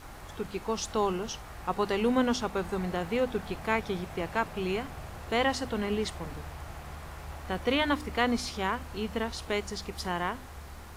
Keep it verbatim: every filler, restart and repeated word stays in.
τουρκικός στόλος, αποτελούμενος από εβδομήντα δύο τουρκικά και αιγυπτιακά πλοία, πέρασε τον Ελίσπονδο. Τα τρία ναυτικά νησιά, Ύδρα, Σπέτσες και Ψαρά,